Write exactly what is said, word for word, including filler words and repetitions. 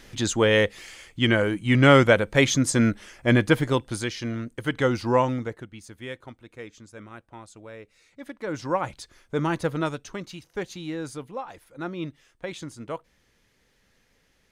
which is where, you know, you know that a patient's in, in a difficult position. If it goes wrong, there could be severe complications. They might pass away. If it goes right, they might have another twenty, thirty years of life. And I mean, patients and doctors